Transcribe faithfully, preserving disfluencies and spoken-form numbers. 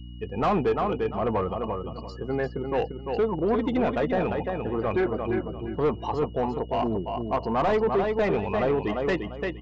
なんで、なんで、まるまるだ、まるまるだ、説明すると、それが合理的な大体のものを言ってくれたんですよ。例えばパソコンとか、あと習い事行きたいのも習い事行きたいと言って